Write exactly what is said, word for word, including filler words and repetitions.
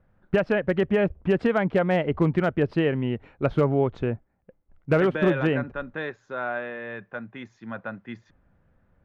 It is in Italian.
Piace, perché pi- piaceva anche a me e continua a piacermi la sua voce. Davvero struggente. La cantantessa è tantissima, tantissima.